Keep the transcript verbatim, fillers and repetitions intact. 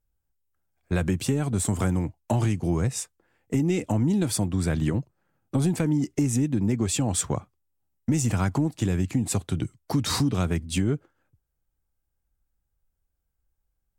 L'abbé Pierre, de son vrai nom Henri Grouès, est né en mille neuf cent douze à Lyon, dans une famille aisée de négociants en soie. Mais il raconte qu'il a vécu une sorte de coup de foudre avec Dieu